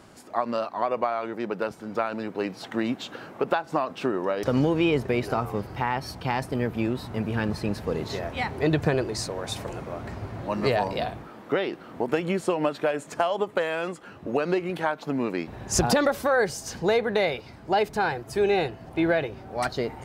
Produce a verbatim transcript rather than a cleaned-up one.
on the autobiography about Dustin Diamond, who played Screech, but that's not true, right? The movie is based off of past cast interviews and behind-the-scenes footage. Yeah. yeah, independently sourced from the book. Wonderful. Yeah, yeah. Great. Well, thank you so much, guys. Tell the fans when they can catch the movie. September first, Labor Day, Lifetime. Tune in. Be ready. Watch it.